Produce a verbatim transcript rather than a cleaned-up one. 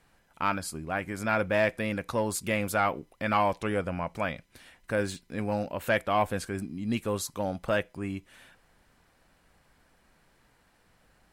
honestly. Like, it's not a bad thing to close games out and all three of them are playing, because it won't affect the offense, because Nico's going to practically